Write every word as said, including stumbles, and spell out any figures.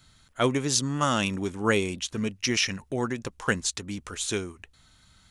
Out of his mind with rage, the magician ordered the prince to be pursued.